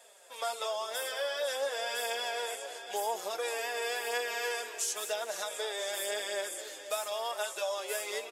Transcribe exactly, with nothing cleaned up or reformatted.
ملائک محرم شدن همه برای ادای این